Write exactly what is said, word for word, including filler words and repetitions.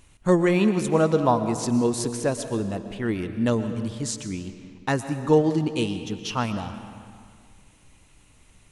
Her reign was one of the longest and most successful in that period, known in history as the Golden Age of China.